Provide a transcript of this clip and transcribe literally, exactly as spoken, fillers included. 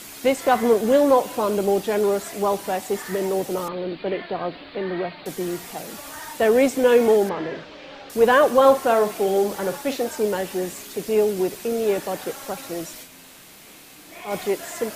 This government will not fund a more generous welfare system in Northern Ireland than it does in the rest of the U K. There is no more money. Without welfare reform and efficiency measures to deal with in-year budget pressures, budgets simply